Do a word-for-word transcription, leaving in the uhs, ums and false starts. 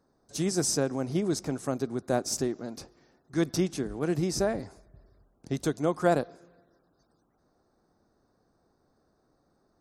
Jesus said when he was confronted with that statement, "Good teacher," what did he say? He took no credit.